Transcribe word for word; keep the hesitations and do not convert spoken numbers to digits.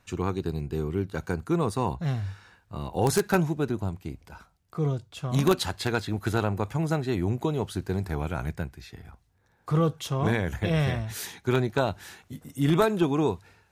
주로 하게 되는데요를 약간 끊어서 네. 어, 어색한 후배들과 함께 있다. 그렇죠. 이것 자체가 지금 그 사람과 평상시에 용건이 없을 때는 대화를 안 했다는 뜻이에요. 그렇죠. 네, 네. 네. 그러니까 일반적으로